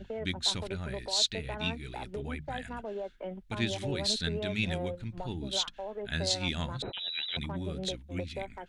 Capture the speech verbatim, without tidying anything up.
Big soft eyes stared eagerly at the white man, but his voice and demeanor were composed as he asked any words of greeting.